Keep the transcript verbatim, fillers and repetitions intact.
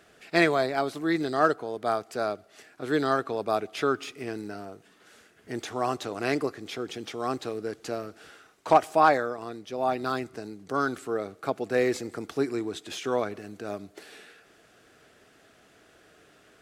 Anyway, I was reading an article about uh, I was reading an article about a church in uh, in Toronto, an Anglican church in Toronto that uh, caught fire on July ninth and burned for a couple days and completely was destroyed. And um,